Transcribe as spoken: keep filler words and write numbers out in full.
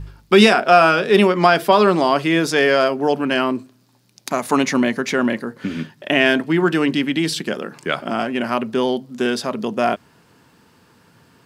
But yeah, uh, anyway, my father-in-law, he is a uh, world-renowned uh, furniture maker, chair maker, mm-hmm. and we were doing D V Ds together. Yeah. Uh, you know, how to build this, how to build that.